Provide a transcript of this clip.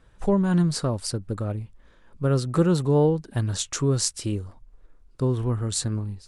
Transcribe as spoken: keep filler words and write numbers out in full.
"Poor man himself," said Bagari, "but as good as gold and as true as steel." Those were her similes.